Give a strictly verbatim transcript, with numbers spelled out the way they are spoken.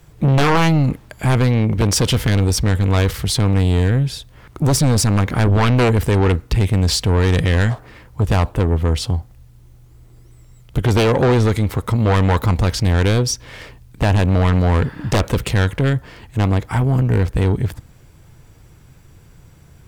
knowing, having been such a fan of This American Life for so many years, listening to this, I'm like, I wonder if they would have taken this story to air without the reversal. Because they were always looking for more and more complex narratives that had more and more depth of character. And I'm like, I wonder if they, if